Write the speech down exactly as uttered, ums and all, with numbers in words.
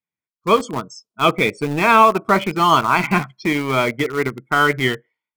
Close ones. Okay, so now the pressure's on. I have to uh, get rid of a card here.